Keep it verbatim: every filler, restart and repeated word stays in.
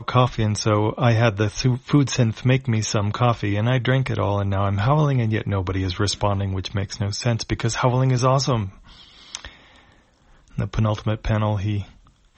coffee, and so I had the th- food synth make me some coffee, and I drank it all, and now I'm howling, and yet nobody is responding, which makes no sense, because howling is awesome. In the penultimate panel, he